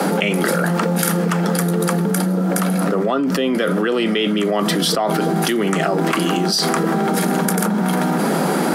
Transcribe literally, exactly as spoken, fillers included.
anger. The one thing that really made me want to stop doing L Ps